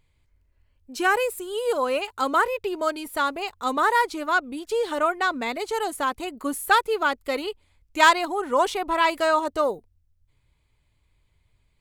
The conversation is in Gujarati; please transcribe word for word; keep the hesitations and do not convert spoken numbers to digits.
જ્યારે સી.ઈ.ઓ.એ અમારી ટીમોની સામે અમારા જેવા બીજી હરોળના મેનેજરો સાથે ગુસ્સાથી વાત કરી ત્યારે હું રોષે ભરાઈ ગયો હતો.